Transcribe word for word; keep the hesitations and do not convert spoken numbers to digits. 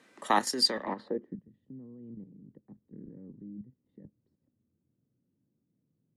Classes are also traditionally named after their lead ships.